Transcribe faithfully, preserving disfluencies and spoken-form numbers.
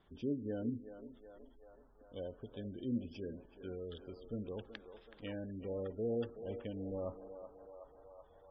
Jillian uh, put in the indigent uh, the spindle, and uh, there I can uh,